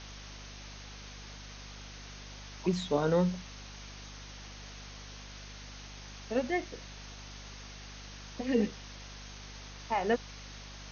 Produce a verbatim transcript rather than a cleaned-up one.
Il suono. Te l'ho detto. Eh, lo